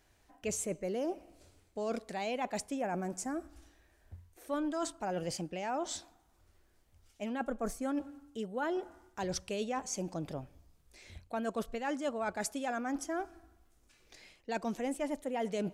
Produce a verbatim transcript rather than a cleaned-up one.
que se pelee por traer a Castilla-La Mancha fondos para los desempleados en una proporción igual a los que ella se encontró. Cuando Cospedal llegó a Castilla-La Mancha, la Conferencia Sectorial de